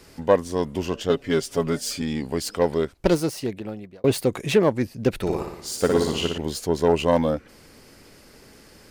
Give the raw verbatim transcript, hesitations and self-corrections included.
Bardzo dużo czerpie z tradycji wojskowych. Prezes Jagiellonii Białystok Ziemowit Deptuła. Z tego, że zostało założone